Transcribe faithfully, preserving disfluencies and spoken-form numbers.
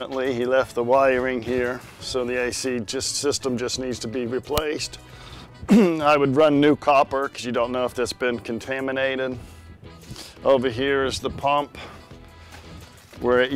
He left the wiring here, so the A C just system just needs to be replaced. I would run new copper because you don't know if that's been contaminated. Over here is the pump where it